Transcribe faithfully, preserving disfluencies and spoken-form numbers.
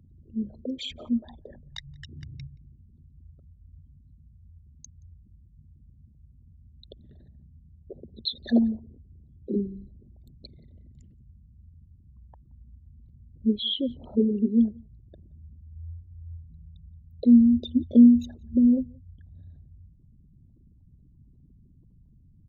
旅游的时候买的。我不知道，嗯，你是否和我一样，当听 A 小猫